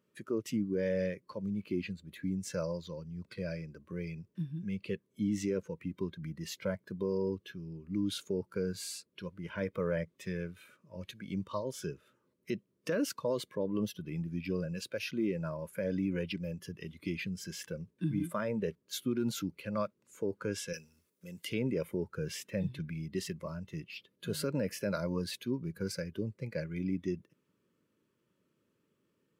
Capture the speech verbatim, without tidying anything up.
difficulty where communications between cells or nuclei in the brain mm-hmm. make it easier for people to be distractible, to lose focus, to be hyperactive, or to be impulsive. It does cause problems to the individual, and especially in our fairly regimented education system, mm-hmm. we find that students who cannot focus and maintain their focus tend mm-hmm. to be disadvantaged. To a certain extent, I was too, because I don't think I really did